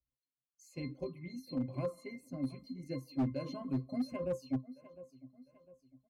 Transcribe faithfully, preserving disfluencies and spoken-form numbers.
Ces produits sont brassés sans utilisation d'agents de conservation.